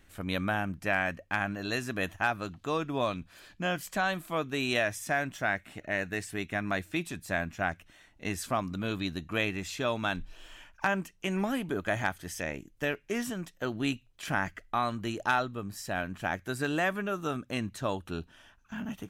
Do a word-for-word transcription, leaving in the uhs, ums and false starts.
from your mum, dad and Elizabeth. Have a good one. Now it's time for the uh, soundtrack uh, this week, and my featured soundtrack is from the movie The Greatest Showman. And in my book, I have to say, there isn't a weak track on the album soundtrack. There's eleven of them in total, and I think